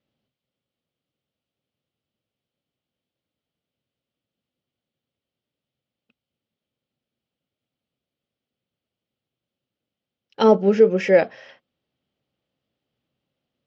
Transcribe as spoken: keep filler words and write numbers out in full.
哦，不是不是。